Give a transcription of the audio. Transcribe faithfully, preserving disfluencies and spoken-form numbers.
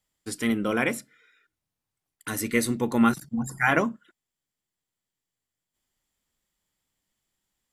estén en dólares, así que es un poco más, más caro.